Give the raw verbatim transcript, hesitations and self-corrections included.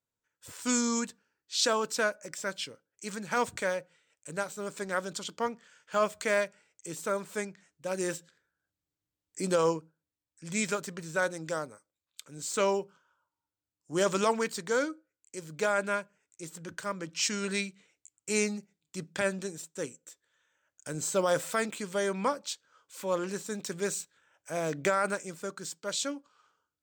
food, shelter, et cetera. Even healthcare, and that's another thing I haven't touched upon. Healthcare is something that is, you know, leads up to be designed in Ghana. And so we have a long way to go if Ghana is to become a truly independent state. And so I thank you very much for listening to this uh, Ghana in Focus special.